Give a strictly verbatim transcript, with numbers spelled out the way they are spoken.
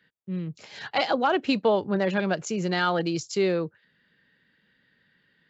Mm. A a lot of people, when they're talking about seasonalities too